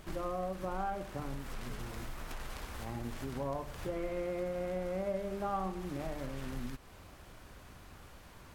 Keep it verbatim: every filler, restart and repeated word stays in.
love our country, and to walk Salem Lane.